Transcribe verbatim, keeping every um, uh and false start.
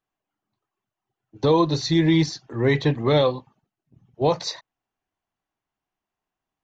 Though the series rated well, What's